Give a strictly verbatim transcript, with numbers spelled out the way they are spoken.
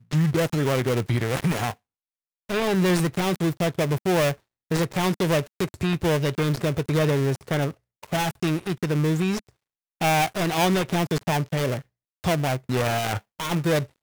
you definitely want to go to PETA right now. And there's the council we've talked about before. There's a council of like six people that James Gunn put together that's kind of crafting each of the movies. Uh, and on that council is Tom Taylor. Tom like, yeah, I'm good.